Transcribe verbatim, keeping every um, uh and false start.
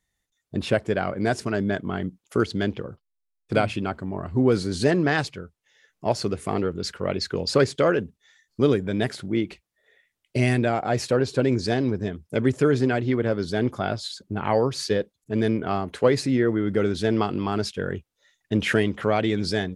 and checked it out. And that's when I met my first mentor, Tadashi Nakamura, who was a Zen master, also the founder of this karate school. So I started literally the next week, and uh, I started studying Zen with him. Every Thursday night, he would have a Zen class, an hour sit. And then uh, twice a year, we would go to the Zen Mountain Monastery and train karate and Zen.